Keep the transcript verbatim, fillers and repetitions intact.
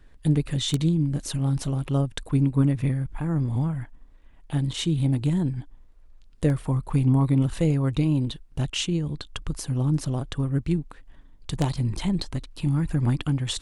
and because she deemed that Sir Launcelot loved Queen Guinevere paramour, and she him again. Therefore Queen Morgan le Fay ordained that shield to put Sir Launcelot to a rebuke, to that intent that King Arthur might understand